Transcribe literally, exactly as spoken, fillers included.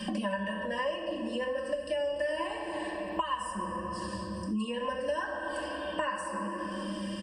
ध्यान रखना है कि नियर मतलब क्या होता है, पास में। नियर मतलब पास में।